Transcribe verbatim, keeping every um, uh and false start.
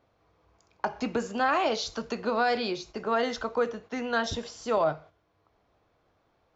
А ты бы знаешь, что ты говоришь? Ты говоришь какой-то ты наше все.